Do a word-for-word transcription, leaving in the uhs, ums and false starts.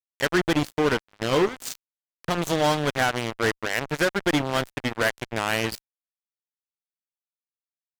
everybody sort of knows comes along with having a great brand, because everybody wants to be recognized